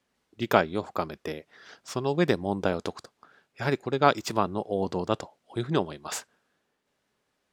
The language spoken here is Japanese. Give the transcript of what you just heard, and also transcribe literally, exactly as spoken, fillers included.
理解を深めて、その上で問題を解くと。やはりこれが一番の王道だというふうに思います。